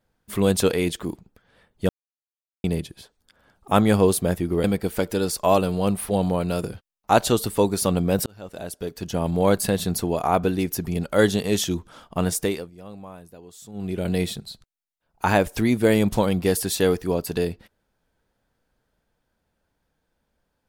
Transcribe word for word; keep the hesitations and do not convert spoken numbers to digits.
influential age group, young teenagers. I'm your host, Matthew Guerrero. The pandemic affected us all in one form or another. I chose to focus on the mental health aspect to draw more attention to what I believe to be an urgent issue on the state of young minds that will soon lead our nations. I have three very important guests to share with you all today.